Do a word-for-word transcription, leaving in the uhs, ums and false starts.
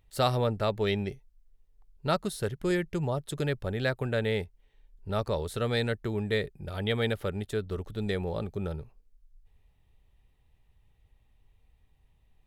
ఉత్సాహమంతా పోయింది. నాకు సరిపోయేట్టు మార్చుకునే పని లేకుండానే నాకు అవసరమైనట్టు ఉండే నాణ్యమైన ఫర్నిచర్ దొరుకుతుందేమో అనుకున్నాను.